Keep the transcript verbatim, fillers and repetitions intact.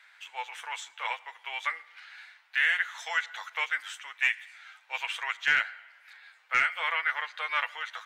боловсруулсантай холбогдуулан дээрх хууль тогтоолын төслүүдийг боловсруулжээ. Байнгын хорооны хуралдаанаар хууль